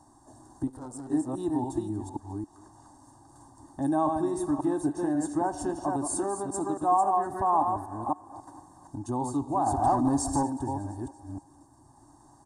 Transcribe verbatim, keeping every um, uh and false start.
because it is evil to you. And now please forgive the transgression of the servants of the God of your father. And Joseph wept when they spoke to him.